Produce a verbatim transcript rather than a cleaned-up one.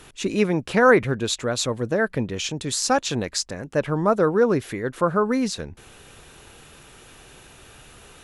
She even carried her distress over their condition to such an extent that her mother really feared for her reason.